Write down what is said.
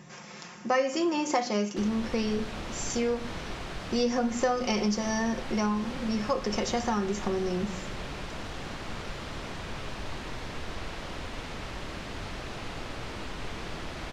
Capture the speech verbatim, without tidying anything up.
by using names such as Lim Kay Siu Lee Hee Seng and Angela Liong we hope to capture some of these common names.